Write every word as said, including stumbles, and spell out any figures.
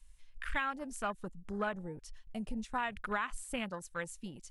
crowned himself with bloodroot, and contrived grass sandals for his feet.